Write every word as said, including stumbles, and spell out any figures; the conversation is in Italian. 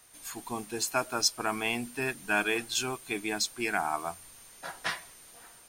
Fu contestata aspramente da Reggio che vi aspirava.